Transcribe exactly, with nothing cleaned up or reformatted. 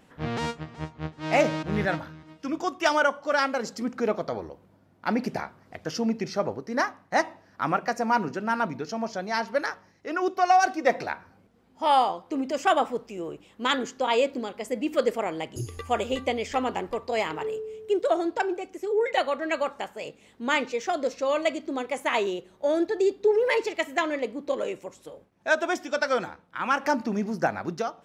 এই মুনিরার মা, তুমি কোনটি আমার অক্ষরে আন্ডার এস্টিমেট করে কথা বলো? আমি কি তা একটা সমিতির সভাপতি না? হ্যাঁ, আমার কাছে মানুষজন নানাবিধ সমস্যা নিয়ে আসবে না, এনে উত্তলাও আর কি দেখলা? হ, তুমি তো সভাপতি হই, মানুষ তো আয়ে তোমার কাছে বিপদে পড়ার লাগি, পরে হেইতানের সমাধান করতে হয় আমারে। কিন্তু এখন তো আমি দেখতেছি উল্টা ঘটনা ঘটতেছে, মানুষের সদস্য হওয়ার লাগি তোমার কাছে আয়ে, অন তো দিয়ে তুমি মানুষের কাছে যাওয়ার লাগি উতল হয়ে পড়ছো। এত বেশি কথা কেউ না, আমার কাম তুমি বুঝদা না, বুঝছো?